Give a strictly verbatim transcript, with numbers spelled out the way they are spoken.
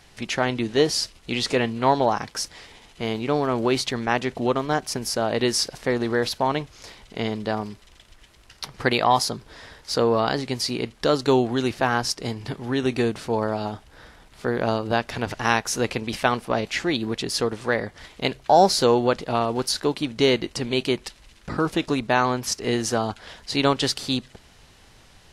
If you try and do this, you just get a normal axe. And you don't want to waste your magic wood on that, since uh, it is fairly rare spawning and um, pretty awesome. So uh, as you can see, it does go really fast and really good for uh, for uh, that kind of axe that can be found by a tree, which is sort of rare. And also, what uh, what Skokiv did to make it perfectly balanced is uh, so you don't just keep